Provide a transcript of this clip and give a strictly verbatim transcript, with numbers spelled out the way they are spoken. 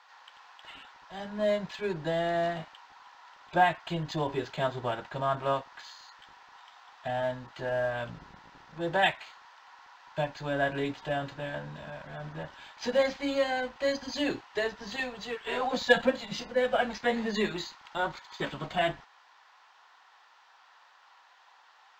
And then through there, back into Orpheus Council by the command blocks. And um, we're back. Back to where that leads down to there and uh, around there. So there's the uh, there's the zoo. There's the zoo. zoo. It was separate. Whenever I'm explaining the zoos, I've stepped on the pad.